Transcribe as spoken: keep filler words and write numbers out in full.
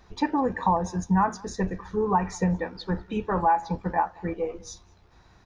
It typically causes nonspecific flu-like symptoms with fever lasting for about three days.